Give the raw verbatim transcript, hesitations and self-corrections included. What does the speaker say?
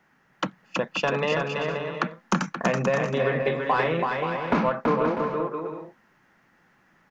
section name, and then we will define what to do.